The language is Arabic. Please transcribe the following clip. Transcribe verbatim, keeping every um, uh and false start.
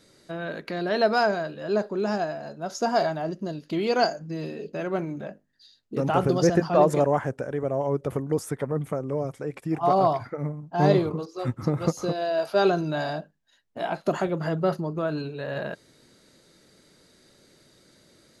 آه، كان العيلة بقى العيلة كلها نفسها، يعني عيلتنا الكبيرة دي تقريبا ده انت في يتعدوا البيت مثلا انت حوالي اصغر ك... واحد تقريبا، او او انت في النص كمان، فاللي هو هتلاقيه كتير بقى. اه ايوه بالظبط. بس آه، فعلا آه، اكتر حاجة بحبها في موضوع